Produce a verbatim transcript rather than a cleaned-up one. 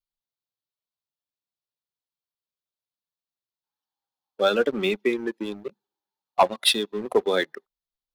ඔයාලට මේ පේන්න තියෙන්නේ අවක්ෂේප වුණු කොපුහයිඩ්‍රෝ.